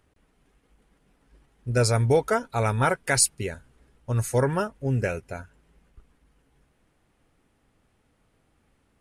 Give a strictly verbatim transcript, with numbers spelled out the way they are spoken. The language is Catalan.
Desemboca a la mar Càspia, on forma un delta.